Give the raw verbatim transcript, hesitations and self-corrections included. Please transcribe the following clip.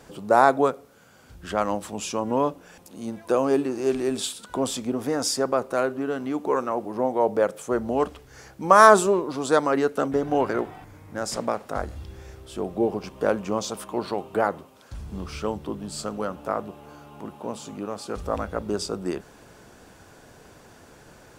d'água já não funcionou, então ele, ele, eles conseguiram vencer a Batalha do Irani. O coronel João Galberto foi morto, mas o José Maria também morreu nessa batalha. O seu gorro de pele de onça ficou jogado no chão, todo ensanguentado, porque conseguiram acertar na cabeça dele.